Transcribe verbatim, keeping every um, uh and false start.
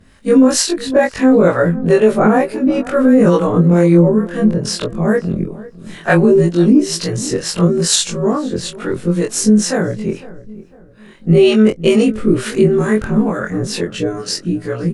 You must expect, however, that if I can be prevailed on by your repentance to pardon you, I will at least insist on the strongest proof of its sincerity." "Name any proof in my power," answered Jones eagerly.